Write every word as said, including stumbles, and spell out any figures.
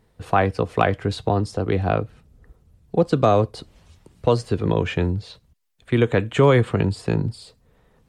the fight or flight response that we have. What about positive emotions? If you look at joy, for instance,